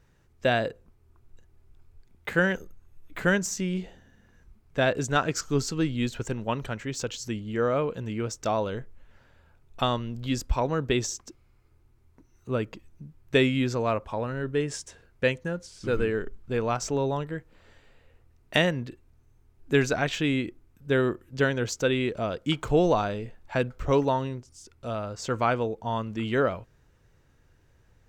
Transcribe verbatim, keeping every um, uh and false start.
that current currency that is not exclusively used within one country, such as the euro and the U S dollar, um, use polymer-based, like they use a lot of polymer-based banknotes, so mm-hmm. they're they last a little longer. And there's actually there during their study, uh, E. coli had prolonged uh, survival on the euro.